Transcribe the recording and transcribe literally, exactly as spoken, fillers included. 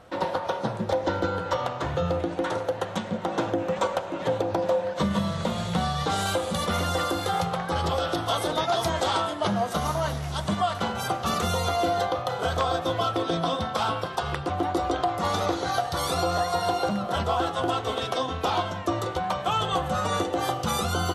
Recoge tu